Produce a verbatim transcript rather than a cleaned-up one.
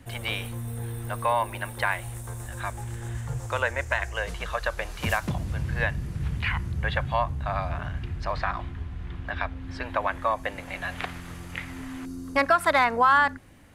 ที่ดีแล้วก็มีน้ำใจนะครับก็เลยไม่แปลกเลยที่เขาจะเป็นที่รักของเพื่อนๆโดยเฉพาะสาวๆนะครับซึ่งตะวันก็เป็นหนึ่งในนั้นงั้นก็แสดงว่า